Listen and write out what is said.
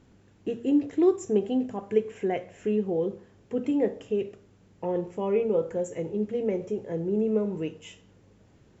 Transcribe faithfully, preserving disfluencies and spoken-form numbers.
it includes making public flat freehold, putting a cap on foreign workers and implementing a minimum wage